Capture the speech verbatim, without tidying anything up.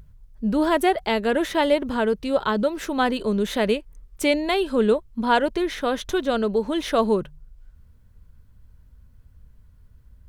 দুহাজার এগারো সালের ভারতীয় আদমশুমারি অনুসারে, চেন্নাই হল ভারতের ষষ্ঠ জনবহুল শহর।